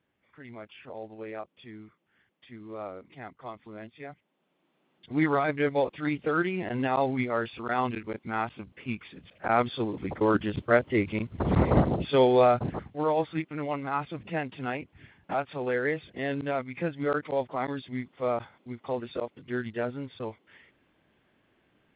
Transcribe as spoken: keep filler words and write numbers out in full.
pretty much all the way up to to uh, Camp Confluencia. We arrived at about three thirty, and now we are surrounded with massive peaks. It's absolutely gorgeous, breathtaking. So uh, we're all sleeping in one massive tent tonight. That's hilarious. And uh, because we are twelve climbers, we've uh, we've called ourselves the Dirty Dozen. So